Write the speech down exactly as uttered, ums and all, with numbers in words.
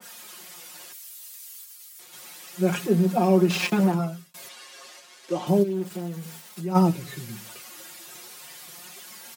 werd in het oude China de hal van Jade genoemd.